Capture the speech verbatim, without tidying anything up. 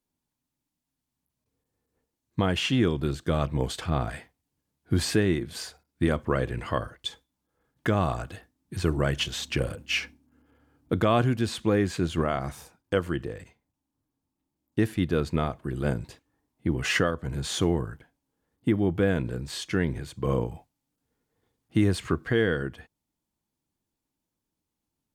My shield is God Most High, who saves the upright in heart. God is a righteous judge, a God who displays his wrath every day. If he does not relent, he will sharpen his sword. He will bend and string his bow. He has prepared